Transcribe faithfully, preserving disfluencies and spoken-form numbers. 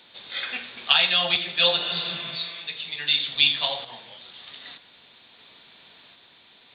I know we can build it in the communities we call home.